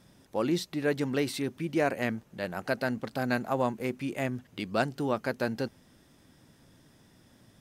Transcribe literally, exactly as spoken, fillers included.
Polis Diraja Malaysia P D R M dan Angkatan Pertahanan Awam A P M dibantu Angkatan Tentera